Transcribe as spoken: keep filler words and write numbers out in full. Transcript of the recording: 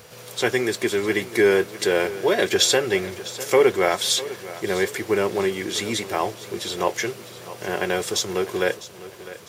So I think this gives a really good uh, way of just sending photographs, you know, if people don't want to use EasyPal, which is an option. Uh, I know for some local